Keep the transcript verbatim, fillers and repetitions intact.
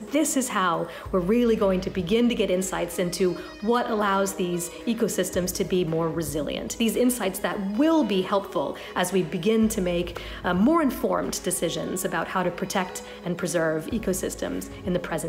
This is how we're really going to begin to get insights into what allows these ecosystems to be more resilient. These insights that will be helpful as we begin to make uh, more informed decisions about how to protect and preserve ecosystems in the present